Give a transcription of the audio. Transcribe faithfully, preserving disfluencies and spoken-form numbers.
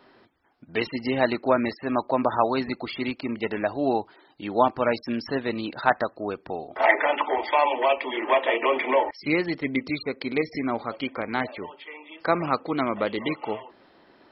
Besigye alikuwa amesema kwamba hawezi kushiriki mjadala huo iwapo Rais Museveni hata kuwepo. I can't confirm what will, what I don't know. Siwezi thibitisha kile sina uhakika nacho. Kama hakuna mabadiliko,